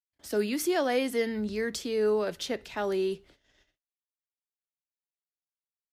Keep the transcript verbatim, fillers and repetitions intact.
So U C L A is in year two of Chip Kelly.